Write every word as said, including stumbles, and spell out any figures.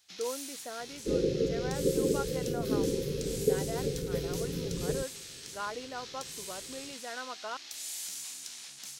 दोन दिसां आदीं गरजेच्या वेळार जेवपाक गेल्लों हांव, जाल्यार खाणावळी मुखारच गाडी लावपाक सुवात मेळ्ळी जाणा म्हाका.